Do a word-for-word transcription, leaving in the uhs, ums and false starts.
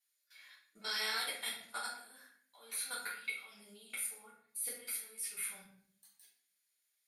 Bayard and others also agreed on the need for civil service reform.